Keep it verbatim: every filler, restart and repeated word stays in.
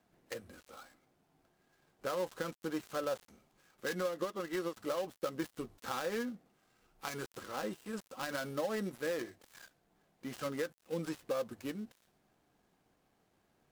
Ende sein. Darauf kannst du dich verlassen. Wenn du an Gott und Jesus glaubst, dann bist du Teil eines Reiches, einer neuen Welt, die schon jetzt unsichtbar beginnt,